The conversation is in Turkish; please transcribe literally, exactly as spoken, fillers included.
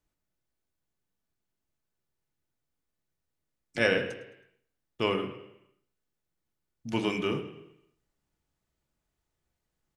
Evet. Doğru. Bulundu.